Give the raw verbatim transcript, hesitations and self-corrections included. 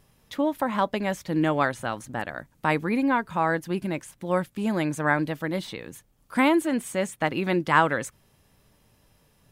tool for helping us to know ourselves better. By reading our cards, we can explore feelings around different issues. Crayons insist that even doubters